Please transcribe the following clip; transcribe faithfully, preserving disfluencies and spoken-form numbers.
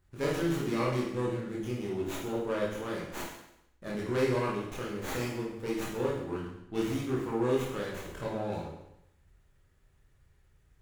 Veterans of the Army of Northern Virginia with full brass ranks, and the great army turning a sanguine face northward was eager for Rosecrans to come on.